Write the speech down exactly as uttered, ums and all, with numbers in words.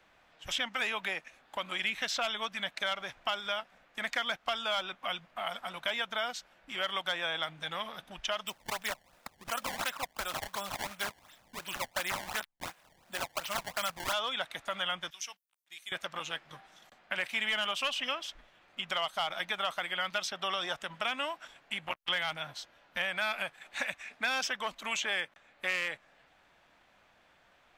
Yo siempre digo que cuando diriges algo tienes que dar de espalda, tienes que dar la espalda al, al, a, a lo que hay atrás y ver lo que hay adelante, ¿no? Escuchar tus propias, escuchar consejos, pero ser consciente de tus experiencias, de las personas que están a tu lado y las que están delante tuyo, dirigir este proyecto. Elegir bien a los socios y trabajar. Hay que trabajar, hay que levantarse todos los días temprano y ponerle ganas. Eh, nada, eh, nada se construye... Eh,